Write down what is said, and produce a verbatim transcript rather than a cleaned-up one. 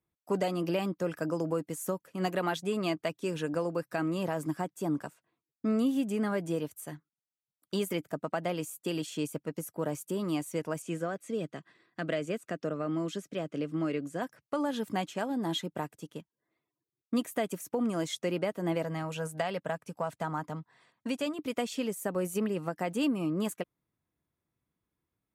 Куда ни глянь, только голубой песок и нагромождение таких же голубых камней разных оттенков. Ни единого деревца. Изредка попадались стелящиеся по песку растения светло-сизого цвета, образец которого мы уже спрятали в мой рюкзак, положив начало нашей практике. Не кстати вспомнилось, что ребята, наверное, уже сдали практику автоматом, ведь они притащили с собой с земли в академию несколько